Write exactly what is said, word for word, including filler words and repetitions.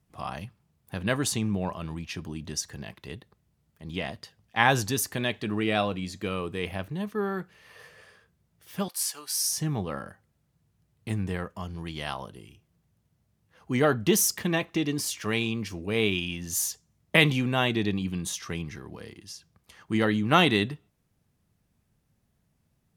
Pi have never seemed more unreachably disconnected, and yet, as disconnected realities go, they have never felt so similar in their unreality. We are disconnected in strange ways, and united in even stranger ways. We are united